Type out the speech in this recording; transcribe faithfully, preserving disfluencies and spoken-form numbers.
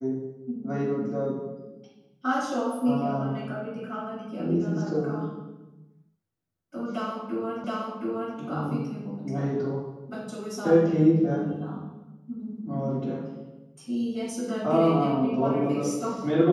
वही मतलब हाँ, शो ऑफ नहीं किया हाँ, उन्होंने, कभी दिखावा नहीं किया वही दीनानाथ सिस्टम का। है। तो डाउन टू अर्थ काफ़ी थे वो हुँ, वही मतलब, तो। बच्चों के साथ खैर ठीक है, मिलना-जुलना। हुँ, और क्या। ठीक है, सुधरती हाँ, रहेगी हाँ, अपनी तो मतलब पॉलिटिक्स तो। मेरे को